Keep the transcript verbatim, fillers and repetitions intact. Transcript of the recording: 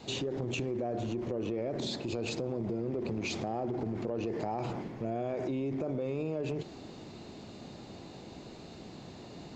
a continuidade de projetos que já estão andando aqui no estado, como o Projecar, né? E também a gente